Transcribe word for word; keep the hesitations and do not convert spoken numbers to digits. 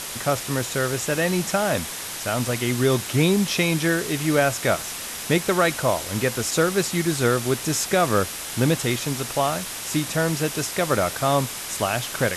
customer service at any time. Sounds like a real game changer if you ask us. Make the right call and get the service you deserve with Discover. Limitations apply. See terms at discover dot com slash credit.